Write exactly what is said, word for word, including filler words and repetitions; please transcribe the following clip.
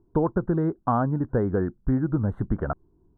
തോട്ടത്തിലെ ആഞ്ഞിലിത്തൈകൾ പിഴുതു നശിപ്പിക്കണം.